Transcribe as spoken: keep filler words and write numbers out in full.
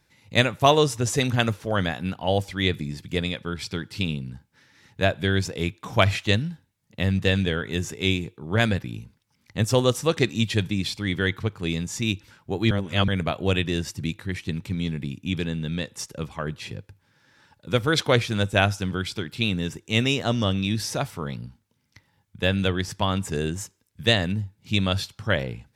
And it follows the same kind of format in all three of these, beginning at verse thirteen, that there's a question and then there is a remedy. And so let's look at each of these three very quickly and see what we learn about what it is to be Christian community, even in the midst of hardship. The first question that's asked in verse thirteen is, any among you suffering? Then the response is, then he must pray.